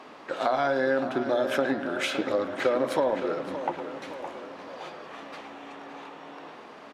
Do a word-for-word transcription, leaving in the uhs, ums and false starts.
I am to my fingers. I'm kind of fond of them.